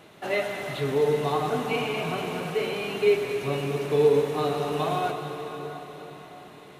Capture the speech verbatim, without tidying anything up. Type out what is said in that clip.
जो मांगे हम देंगे हमको हमारी